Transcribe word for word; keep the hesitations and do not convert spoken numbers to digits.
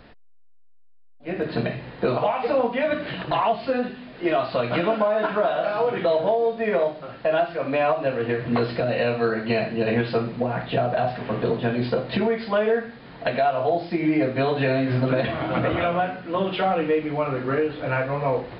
Give it to me. He goes, Watson will give it. I'll send, you know, so I give him my address, the whole deal, and I go, man, I'll never hear from this guy ever again. You know, here's some whack job asking for Bill Jennings stuff. Two weeks later, I got a whole C D of Bill Jennings in the mail. You know what? Little Charlie made me one of the greatest, and I don't know.